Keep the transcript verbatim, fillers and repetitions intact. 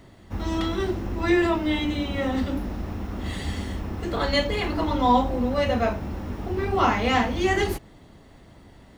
กูจะทำไงดีอ่ะคือตอนนี้เต้มันก็มาง้อกูด้วยแต่แบบกูไม่ไหวอ่ะที่จะ